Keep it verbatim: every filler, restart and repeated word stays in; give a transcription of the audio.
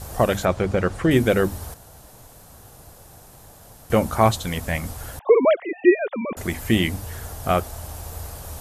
products out there that are free that are don't cost anything. Monthly fee. Uh,